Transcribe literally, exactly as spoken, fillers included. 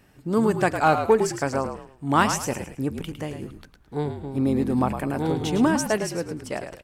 Ну, мы так, а Коля сказал, мастера не предают. Угу. Имею в виду Марка Анатольевича. И мы остались в этом театре.